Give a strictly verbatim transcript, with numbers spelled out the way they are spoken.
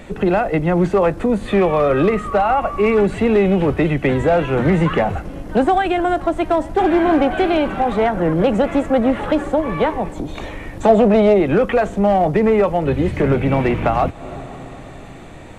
Ce prix-là, eh bien, vous saurez tout sur les stars et aussi les nouveautés du paysage musical. Nous aurons également notre séquence Tour du monde des télés étrangères, de l'exotisme du frisson garanti. Sans oublier le classement des meilleures ventes de disques, le bilan des parades.